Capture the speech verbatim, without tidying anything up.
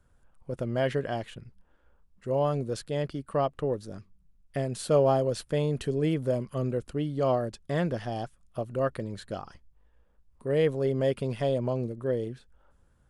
with a measured action, drawing the scanty crop towards them. And so I was fain to leave them under three yards and a half of darkening sky, gravely making hay among the graves,